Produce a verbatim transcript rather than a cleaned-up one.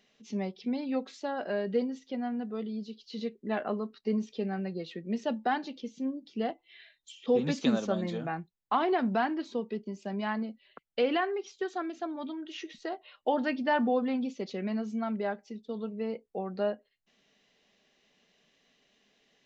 Gitmek mi yoksa e, deniz kenarında böyle yiyecek içecekler alıp deniz kenarına geçmek. Mesela bence kesinlikle Deniz sohbet kenarı bence insanıyım ya. ben. Aynen ben de sohbet insanım. Yani eğlenmek istiyorsam mesela modum düşükse orada gider bowling'i seçerim. En azından bir aktivite olur ve orada